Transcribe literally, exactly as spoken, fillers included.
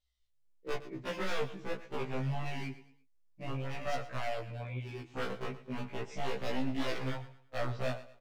Este producto se pone muy, muy embarcado, muy fuerte, como que si llega el invierno, causa